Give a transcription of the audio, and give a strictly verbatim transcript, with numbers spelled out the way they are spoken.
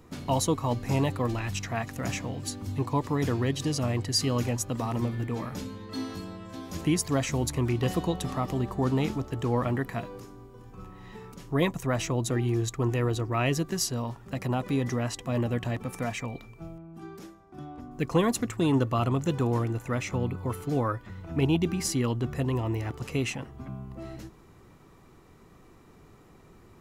also called panic or latch track thresholds, incorporate a ridge design to seal against the bottom of the door. These thresholds can be difficult to properly coordinate with the door undercut. Ramp thresholds are used when there is a rise at the sill that cannot be addressed by another type of threshold. The clearance between the bottom of the door and the threshold or floor may need to be sealed depending on the application.